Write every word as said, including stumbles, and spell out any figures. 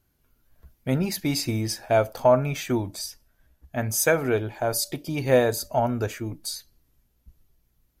Many species have thorny shoots, and several have sticky hairs on the shoots.